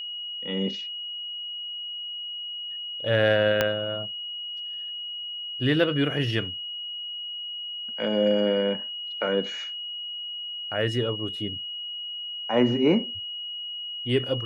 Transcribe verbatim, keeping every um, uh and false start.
ماشي. آه... ليه لما بيروح الجيم؟ آه مش عارف. عايز يبقى بروتين. عايز ايه؟ يبقى